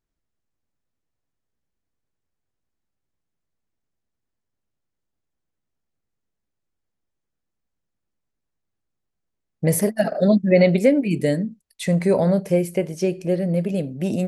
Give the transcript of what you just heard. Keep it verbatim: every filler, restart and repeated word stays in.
Mesela ona güvenebilir miydin? Çünkü onu test edecekleri ne bileyim bir